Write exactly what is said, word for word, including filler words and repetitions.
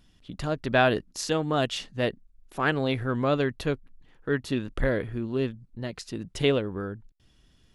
She talked about it so much that finally her mother took her to the parrot who lived next to the Tailor bird.